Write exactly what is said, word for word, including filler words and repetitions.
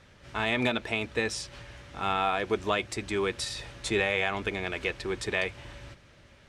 I am going to paint this. Uh, I would like to do it today. I don't think I'm going to get to it today.